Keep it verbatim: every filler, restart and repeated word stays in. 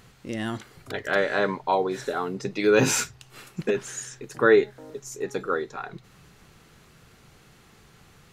Yeah. Like I, I'm always down to do this. It's it's great. It's it's a great time.